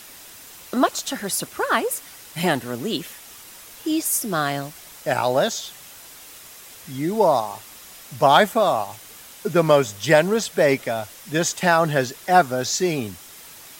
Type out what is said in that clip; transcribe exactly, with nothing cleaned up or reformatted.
Much to her surprise and relief, he smiled. Alice, you are, by far, the most generous baker this town has ever seen.